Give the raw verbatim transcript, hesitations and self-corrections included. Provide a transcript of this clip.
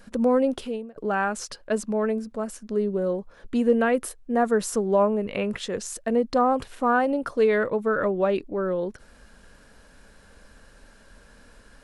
The morning came at last, as mornings blessedly will, be the nights never so long and anxious, and it dawned fine and clear over a white world.